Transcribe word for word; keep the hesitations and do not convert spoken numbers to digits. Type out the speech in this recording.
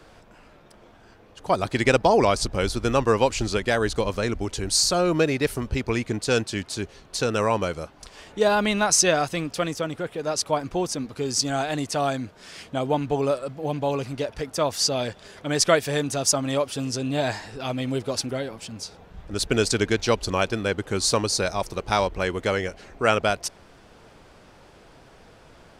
He's quite lucky to get a bowl, I suppose, with the number of options that Gary's got available to him. So many different people he can turn to to turn their arm over. Yeah, I mean, that's it. I think twenty twenty cricket, that's quite important because, you know, any time, you know, one bowler, one bowler can get picked off. So, I mean, it's great for him to have so many options. And, yeah, I mean, we've got some great options. And the spinners did a good job tonight, didn't they? Because Somerset, after the power play, were going at around about